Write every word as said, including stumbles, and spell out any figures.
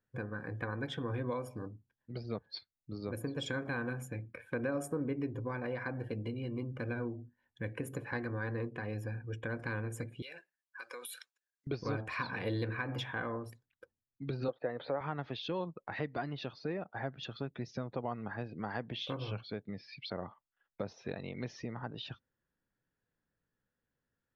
انت ما انت ما عندكش موهبة اصلا. بالظبط بس انت بالظبط. اشتغلت على نفسك، فده اصلا بيدي انطباع لاي حد في الدنيا ان انت لو ركزت في حاجة معينة انت عايزها واشتغلت على نفسك فيها هتوصل بالظبط وهتحقق اللي محدش حققه اصلا. بالظبط. يعني بصراحة أنا في الشغل أحب أنهي شخصية، أحب شخصية كريستيانو طبعا، ما أحس- ما أحبش طبعا. شخصية ميسي بصراحة. بس يعني ميسي ما حدش